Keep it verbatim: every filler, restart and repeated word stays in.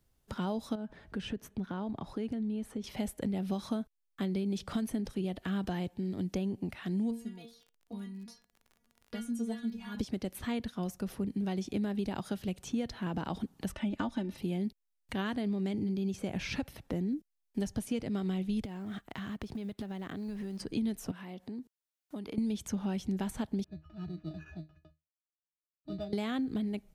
brauche geschützten Raum auch regelmäßig, fest in der Woche, an denen ich konzentriert arbeiten und denken kann, nur für mich. Und das sind so Sachen, die habe ich mit der Zeit rausgefunden, weil ich immer wieder auch reflektiert habe. Auch, das kann ich auch empfehlen. Gerade in Momenten, in denen ich sehr erschöpft bin, und das passiert immer mal wieder, habe ich mir mittlerweile angewöhnt, so innezuhalten und in mich zu horchen, was hat mich gerade gerettet. Und da lernt man eine